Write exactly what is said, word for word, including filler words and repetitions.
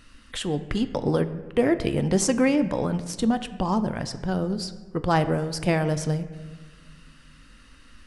Actual people are dirty and disagreeable, and it's too much bother, I suppose," replied Rose carelessly.